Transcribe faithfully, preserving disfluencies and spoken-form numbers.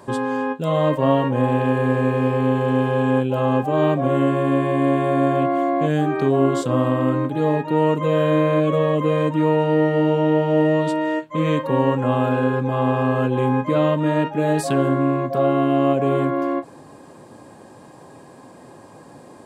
Lávame, lávame en tu sangre, oh Cordero de Dios, y con alma limpia me presentaré